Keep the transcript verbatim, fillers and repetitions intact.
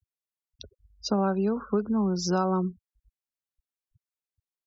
Соловьев выгнал из зала.